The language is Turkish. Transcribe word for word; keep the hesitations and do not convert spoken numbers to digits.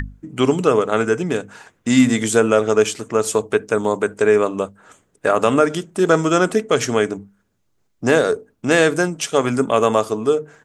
durumu da var. Hani dedim ya, iyiydi, güzeldi, arkadaşlıklar, sohbetler, muhabbetler, eyvallah. E adamlar gitti, ben bu dönem tek başımaydım. Ne ne evden çıkabildim adam akıllı,